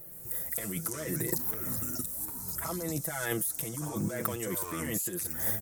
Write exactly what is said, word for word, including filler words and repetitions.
and regretted it? How many times can you look back on your experiences